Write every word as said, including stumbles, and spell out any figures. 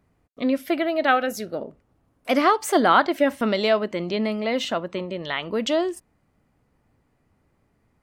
and you're figuring it out as you go. It helps a lot if you're familiar with Indian English or with Indian languages.